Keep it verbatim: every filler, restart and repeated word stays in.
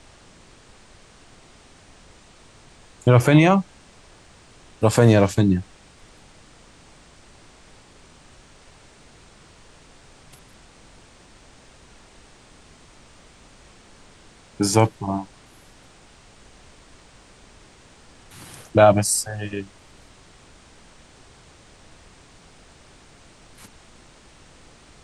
رافينيا. رافينيا رافينيا. بالظبط اه. لا بس